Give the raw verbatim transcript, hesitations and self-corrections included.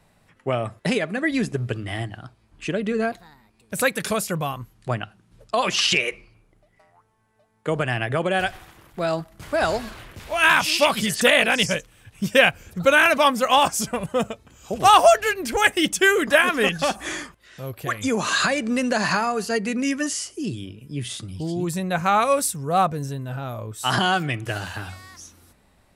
Well, hey, I've never used the banana. Should I do that? It's like the cluster bomb. Why not? Oh, shit. Go banana, go banana. Well, well. Ah, fuck, he's dead anyway. Yeah, banana bombs are awesome. one hundred twenty-two damage. Okay. What, you hiding in the house I didn't even see, you sneaky. Who's in the house? Robin's in the house. I'm in the house.